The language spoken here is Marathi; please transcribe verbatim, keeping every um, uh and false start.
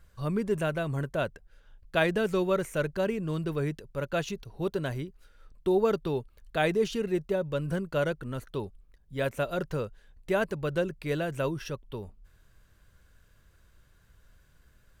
हमीदजादा म्हणतात, कायदा जोवर सरकारी नोंदवहीत प्रकाशित होत नाही, तोवर तो कायदेशीररित्या बंधनकारक नसतो, याचा अर्थ त्यात बदल केला जाऊ शकतो.